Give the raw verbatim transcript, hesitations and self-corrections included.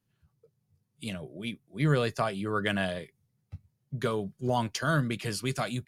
you know, we, we really thought you were going to go long term because we thought you